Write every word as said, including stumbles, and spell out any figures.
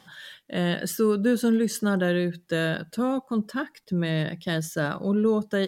Så du som lyssnar där ute, ta kontakt med Kajsa och låt dig